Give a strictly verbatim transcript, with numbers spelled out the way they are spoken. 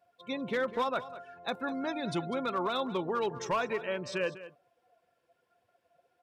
skincare product after millions of women around the world tried it and said,